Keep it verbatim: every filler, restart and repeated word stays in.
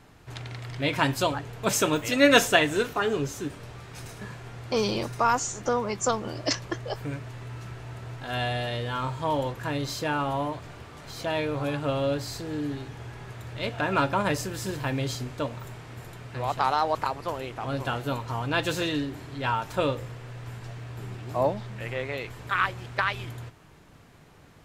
没砍中，为什么今天的骰子发生什么事？哎、欸，八十都没中了。呃，然后我看一下哦，下一个回合是，哎、欸，白马刚才是不是还没行动啊？我要打啦，我打不中而已，打不中。我打不中，好，那就是亚特。哦，可以可以可以，嘎一嘎一。